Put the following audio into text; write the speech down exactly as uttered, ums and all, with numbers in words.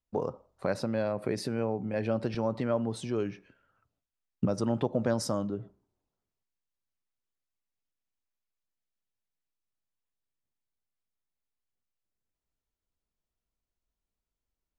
Boa. Foi essa minha, foi esse meu, minha janta de ontem e meu almoço de hoje. Mas eu não tô compensando.